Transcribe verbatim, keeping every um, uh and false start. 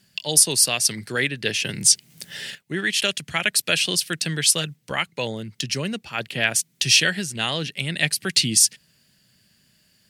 also saw some great additions. We reached out to product specialist for Timbersled, Brock Bolin, to join the podcast to share his knowledge and expertise